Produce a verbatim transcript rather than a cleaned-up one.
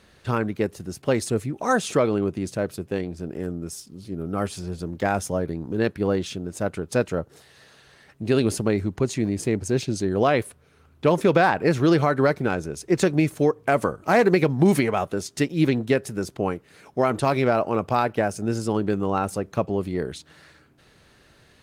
time to get to this place. So if you are struggling with these types of things and, and this, you know, narcissism, gaslighting, manipulation, et cetera, et cetera, and dealing with somebody who puts you in these same positions in your life, don't feel bad. It's really hard to recognize this. It took me forever. I had to make a movie about this to even get to this point where I'm talking about it on a podcast, and this has only been the last like couple of years.